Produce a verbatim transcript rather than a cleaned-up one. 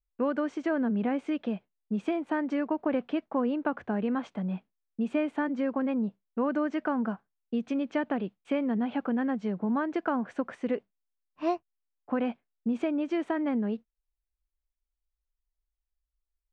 労働市場の未来推計、にせんさんじゅうごこれ結構インパクトありましたね。にせんさんじゅうごねんに労働時間がいちにちあたりせんななひゃくななじゅうごまんじかん不足する。え？これ、にせんにじゅうさんねんのい